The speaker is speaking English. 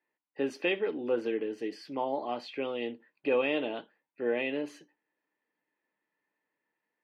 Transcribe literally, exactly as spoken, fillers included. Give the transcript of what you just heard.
His favorite lizard is a small Australian goanna, Varanus